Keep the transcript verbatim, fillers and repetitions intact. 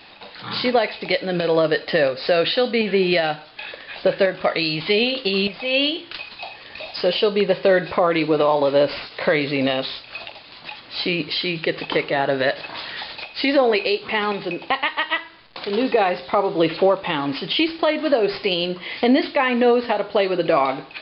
She likes to get in the middle of it too. So she'll be the uh, the third party. Easy, easy. So she'll be the third party with all of this craziness. She she gets a kick out of it. She's only eight pounds and ah, ah, ah, the new guy's probably four pounds. And she's played with Osteen, and this guy knows how to play with a dog.